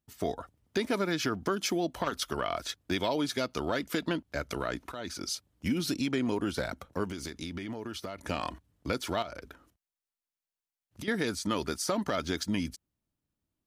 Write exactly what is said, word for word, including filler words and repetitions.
Four, think of it as your virtual parts garage. They've always got the right fitment at the right prices. Use the eBay Motors app or visit ebay motors dot com. Let's ride. Gearheads know that some projects need